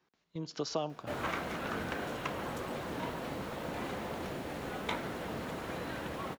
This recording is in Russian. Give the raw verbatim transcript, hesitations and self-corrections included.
Инстасамка.